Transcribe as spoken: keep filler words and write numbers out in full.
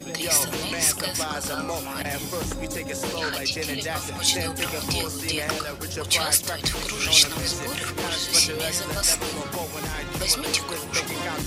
Участвовать в кружечном сборе в пользу семей запасных. Возьмите кружку.